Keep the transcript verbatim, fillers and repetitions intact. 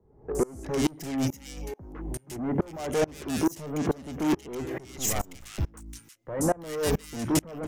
thirty-three, Benito Martins in two thousand twenty-two, age fifty-one, China Mayer in two thousand